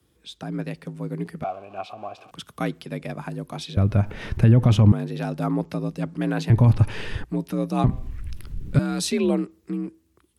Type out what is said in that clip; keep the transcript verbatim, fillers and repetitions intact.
tai en mä tiedä, voiko nykypäivänä enää samaista, koska kaikki tekee vähän joka sisältöä, tai joka someen sisältöä, mutta tota, ja mennään siihen kohta. Mutta tota, ää, silloin niin